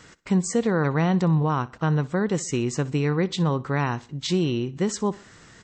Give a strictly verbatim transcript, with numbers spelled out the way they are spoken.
Consider a random walk on the vertices of the original graph G. This will